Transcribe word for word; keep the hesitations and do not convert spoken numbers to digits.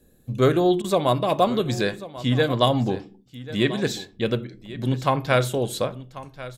Böyle olduğu zaman da adam da bize hile mi lan bu diyebilir. Ya da bunun tam tersi olsa